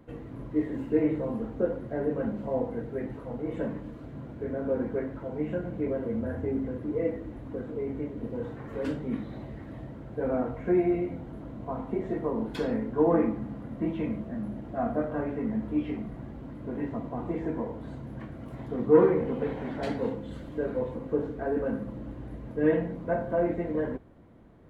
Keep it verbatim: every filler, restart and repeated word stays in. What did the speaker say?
This is based on the third element of the Great Commission. Remember the Great Commission given in Matthew twenty-eight, verse eighteen to verse twenty. There are three participles there: going, teaching, and uh, baptizing and teaching. So these are participles. So going to make disciples, that was the first element. Then baptizing them